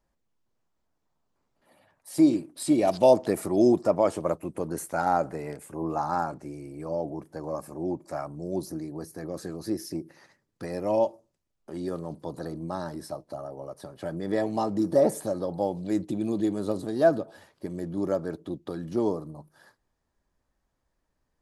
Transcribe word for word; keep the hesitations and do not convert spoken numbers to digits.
Sì, sì, a volte frutta, poi soprattutto d'estate, frullati, yogurt con la frutta, muesli, queste cose così, sì, però io non potrei mai saltare la colazione, cioè mi viene un mal di testa dopo venti minuti che mi sono svegliato che mi dura per tutto il giorno.